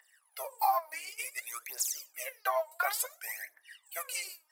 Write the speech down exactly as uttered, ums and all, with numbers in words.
तो आप भी एक दिन यूपीएससी में टॉप कर सकते हैं, क्योंकि